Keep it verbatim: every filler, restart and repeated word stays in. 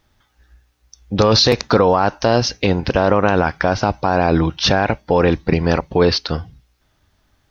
Doce croatas entraron a la casa para luchar por el primer puesto.